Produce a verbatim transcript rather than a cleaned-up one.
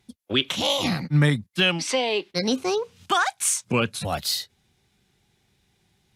We can make them say anything but. But. What?